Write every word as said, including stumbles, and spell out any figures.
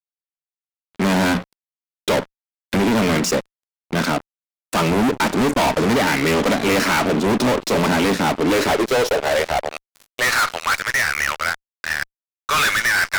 นะฮะจบอันนี้ที่ทำงานเสร็จนะครับฝั่งนู้นอาจจะไม่ตอบอาจจะไม่ได้อ่านเมลก็ได้เลขาผมสมมติส่งมาหาเลขาผมเลขาพี่โจ้ส่งมาเลขาผมเลขาผมอาจจะไม่ได้อ่านเมลก็ได้นะฮะก็เลยไม่ได้อ่าน